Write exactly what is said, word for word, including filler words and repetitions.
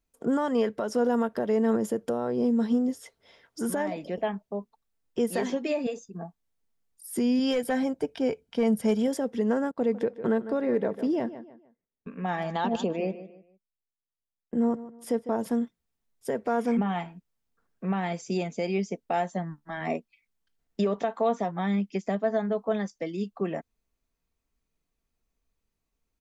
No, ni el paso de la Macarena me sé todavía, imagínese. Usted sabe Ay, yo que tampoco. Y esa, eso es viejísimo. sí, esa gente que, que en serio se aprende una, coreogra- una coreografía. Mae, nada que ver. No, se pasan, se pasan. Mae, mae, sí, en serio se pasan, mae. Y otra cosa, mae, ¿qué está pasando con las películas?